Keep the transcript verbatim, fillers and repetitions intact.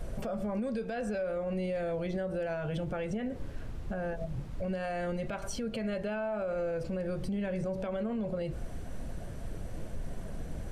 Enfin, nous, de base, on est originaire de la région parisienne. Euh, on, a, on est parti au Canada euh, parce qu'on avait obtenu la résidence permanente, donc on est